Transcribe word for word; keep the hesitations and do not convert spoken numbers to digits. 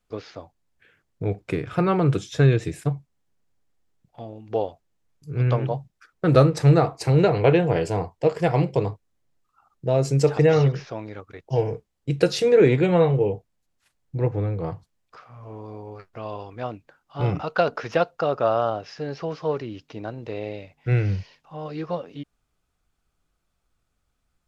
읽었어. 오케이. 하나만 더 추천해 줄 수 있어? 어, 뭐, 어떤 음, 거? 난 장르, 장르 안 가리는 거 알잖아. 나 그냥 아무거나. 나 진짜 그냥, 잡식성이라 그랬지. 어, 이따 취미로 읽을 만한 거 물어보는 거야. 그러면, 아, 음, 아까 그 작가가 쓴 소설이 있긴 한데, 음, 어, 이거, 이